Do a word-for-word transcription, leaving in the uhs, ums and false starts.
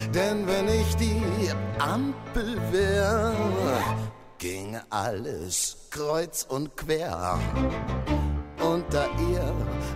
Denn wenn ich die Ampel wär, ging alles kreuz und quer. Unter ihr